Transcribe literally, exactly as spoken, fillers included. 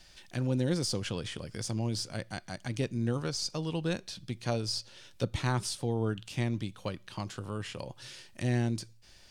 And when there is a social issue like this, I'm always I, I, I get nervous a little bit because the paths forward can be quite controversial. And